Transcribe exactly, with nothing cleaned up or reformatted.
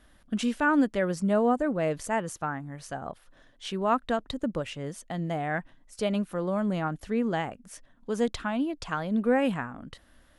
When she found that there was no other way of satisfying herself, she walked up to the bushes, and there, standing forlornly on three legs, was a tiny Italian greyhound.